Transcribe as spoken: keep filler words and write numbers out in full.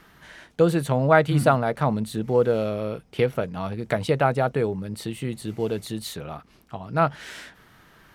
都是从 Y T 上来看我们直播的铁粉啊，感谢大家对我们持续直播的支持了。好，那